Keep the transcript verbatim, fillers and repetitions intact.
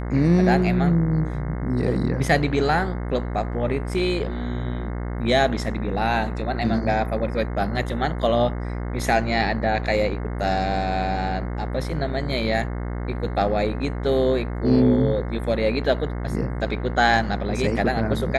Kadang hmm, emang iya, iya. bisa dibilang klub favorit sih, hmm, ya bisa dibilang. Cuman emang hmm. gak favorit banget. Cuman kalau misalnya ada kayak ikutan apa sih namanya ya, ikut pawai gitu, ikut hmm. euforia gitu, aku pasti yeah. tetap ikutan. Apalagi Bisa kadang ikutan. aku suka